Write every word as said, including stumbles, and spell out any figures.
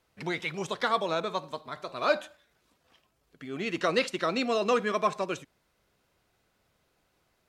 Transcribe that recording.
Ik, ik moest toch kabel hebben, wat, wat maakt dat nou uit? De pionier die kan niks, die kan niemand al nooit meer op afstand besturen.